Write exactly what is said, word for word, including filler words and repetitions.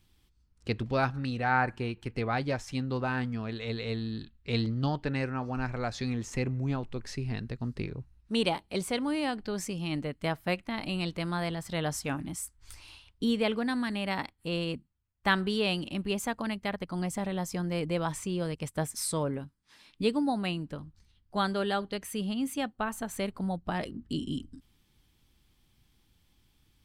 que tú puedas mirar, que, que te vaya haciendo daño, el, el, el, el no tener una buena relación, el ser muy autoexigente contigo? Mira, el ser muy autoexigente te afecta en el tema de las relaciones y de alguna manera eh, también empieza a conectarte con esa relación de, de vacío, de que estás solo. Llega un momento cuando la autoexigencia pasa a ser como... Pa- y, y